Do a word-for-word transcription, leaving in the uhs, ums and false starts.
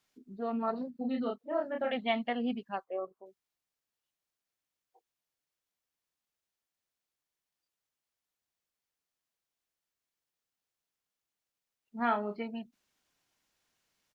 जो normal movies होती है उनमें थोड़ी जेंटल ही दिखाते हैं उनको। हाँ मुझे भी।